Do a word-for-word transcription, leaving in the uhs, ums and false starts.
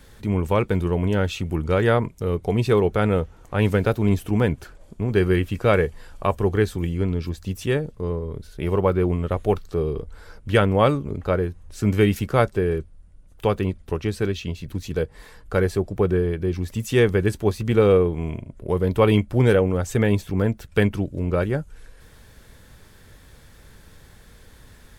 Ultimul val pentru România și Bulgaria, Comisia Europeană a inventat un instrument, nu, de verificare a progresului în justiție. E vorba de un raport bianual în care sunt verificate toate procesele și instituțiile care se ocupă de, de justiție. Vedeți posibilă o eventuală impunere a unui asemenea instrument pentru Ungaria?